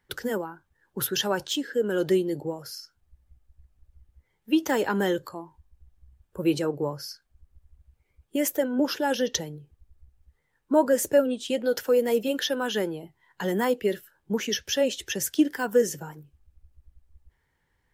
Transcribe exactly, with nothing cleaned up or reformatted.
Dotknęła, usłyszała cichy, melodyjny głos. Witaj, Amelko, powiedział głos. Jestem muszla życzeń. Mogę spełnić jedno twoje największe marzenie, ale najpierw musisz przejść przez kilka wyzwań.